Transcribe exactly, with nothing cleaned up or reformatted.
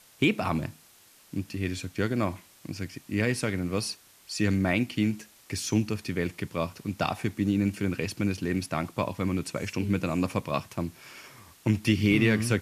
Hebamme? Und die Hedi sagt, ja genau. Und sagt sie, ja, ich sage Ihnen was, Sie haben mein Kind gesund auf die Welt gebracht und dafür bin ich Ihnen für den Rest meines Lebens dankbar, auch wenn wir nur zwei Stunden miteinander verbracht haben. Und die Hedi mhm. hat gesagt,